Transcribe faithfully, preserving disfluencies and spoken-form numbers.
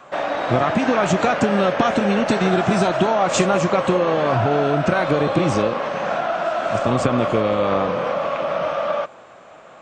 Rapidul a jucat în patru minute din repriza a doua, ce n-a jucat o, o întreagă repriză. Asta nu înseamnă că